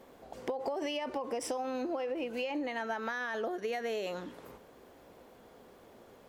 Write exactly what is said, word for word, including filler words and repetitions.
Pocos días porque son jueves y viernes nada más, los días de,